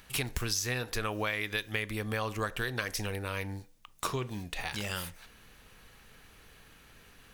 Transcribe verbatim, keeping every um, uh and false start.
can present in a way that maybe a male director in nineteen ninety-nine couldn't have. Yeah.